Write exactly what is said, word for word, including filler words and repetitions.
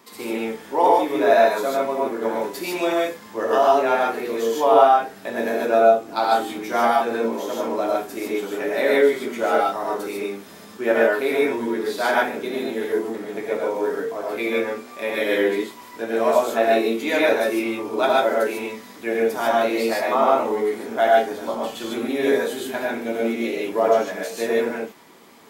Team. For all people that at some point were going to team with, were on the particular squad, and then ended up, obviously we dropped them, or someone left the team, so we had Aries who dropped on the team. We had Arcadium, who we decided to get in here, who we were going to pick up over Arcadium and Aries. Then we also had A G on that team, who left our team during the time Ace had mono, where we couldn't practice as much. So we knew that this was kind of going to be a rush next day.